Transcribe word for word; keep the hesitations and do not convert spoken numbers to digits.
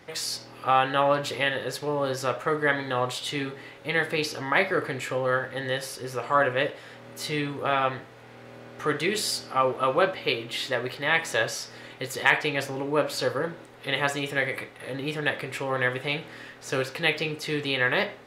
uh, knowledge and as well as uh, programming knowledge to interface a microcontroller, and this is the heart of it, to um, produce a, a web page that we can access. It's acting as a little web server, and it has an Ethernet, an Ethernet controller and everything, so it's connecting to the internet.